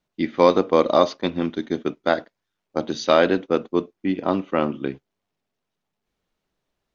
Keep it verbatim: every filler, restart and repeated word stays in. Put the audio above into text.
He thought about asking him to give it back, but decided that would be unfriendly.